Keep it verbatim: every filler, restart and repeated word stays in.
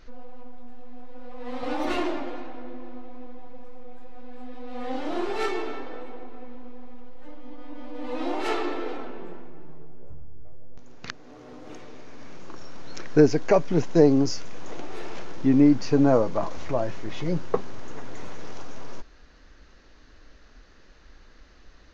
There's a couple of things you need to know about fly fishing.